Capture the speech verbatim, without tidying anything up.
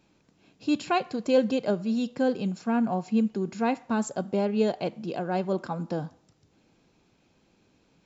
he tried to tailgate a vehicle in front of him to drive past a barrier at the arrival counter